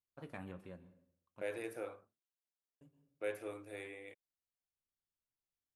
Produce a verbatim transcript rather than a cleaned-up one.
thì càng nhiều tiền. Còn Vậy thì thường vậy thường thì